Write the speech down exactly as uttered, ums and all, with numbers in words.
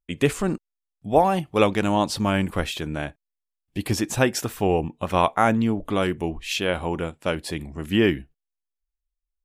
be different. Why? Well, I'm going to answer my own question there. Because it takes the form of our annual global shareholder voting review.